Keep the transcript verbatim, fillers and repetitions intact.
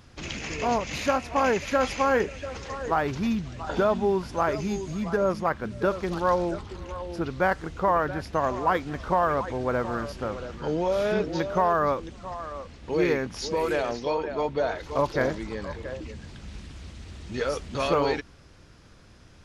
Oh, shots fired, shots fired. Like he doubles, like he, he does like a duck and roll to the back of the car and just start lighting the car up or whatever and stuff. What? Shooting the car up. Wait, yeah, slow down, go go back. Okay. Yep. So,